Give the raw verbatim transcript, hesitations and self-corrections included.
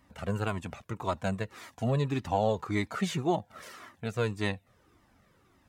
다른 사람이 좀 바쁠 것 같다는데 부모님들이 더 그게 크시고 그래서 이제